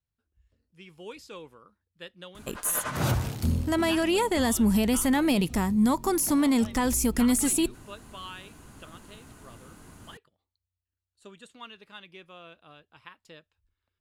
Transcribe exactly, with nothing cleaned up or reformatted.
La mayoría de las mujeres en América no consumen el calcio que necesitan. So we just wanted to kind of give a, a, a hat tip